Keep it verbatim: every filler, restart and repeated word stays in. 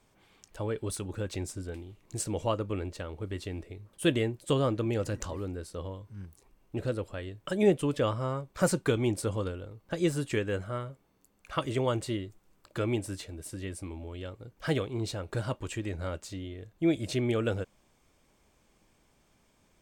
他会无时无刻监视着你，你什么话都不能讲，会被监听，所以连周遭人都没有在讨论的时候，嗯，你就开始怀疑啊，因为主角他他是革命之后的人，他一直觉得他他已经忘记革命之前的世界是什么模样了，他有印象，可他不确定他的记忆了，因为已经没有任何